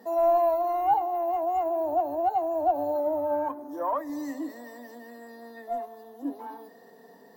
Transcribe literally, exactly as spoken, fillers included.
有意